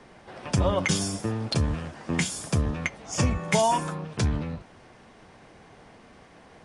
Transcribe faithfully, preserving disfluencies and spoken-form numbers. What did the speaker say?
Uh. See, Bonk.